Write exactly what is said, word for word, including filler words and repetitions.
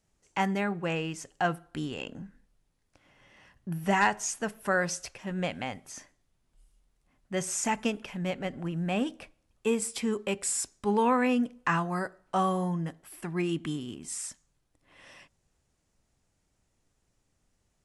and their ways of being. That's the first commitment. The second commitment we make is to exploring our own three B's.